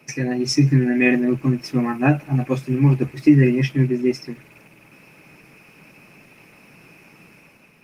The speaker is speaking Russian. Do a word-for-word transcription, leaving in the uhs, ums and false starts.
Если она действительно намерена выполнить свой мандат, она просто не может допустить дальнейшего бездействия.